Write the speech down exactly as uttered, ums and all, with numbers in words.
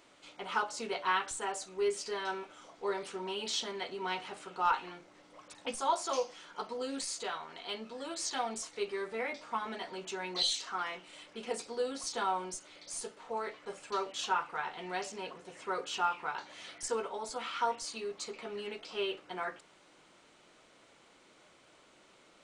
It helps you to access wisdom or information that you might have forgotten. It's also a blue stone, and blue stones figure very prominently during this time because blue stones support the throat chakra and resonate with the throat chakra. So it also helps you to communicate and articulate